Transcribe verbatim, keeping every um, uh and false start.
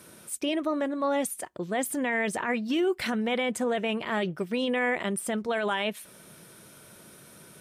Sustainable Minimalist listeners, are you committed to living a greener and simpler life?